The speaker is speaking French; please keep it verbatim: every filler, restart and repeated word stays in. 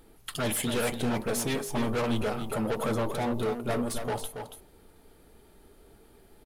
Elle fut directement placée en Oberliga comme représentante de l'Amosport.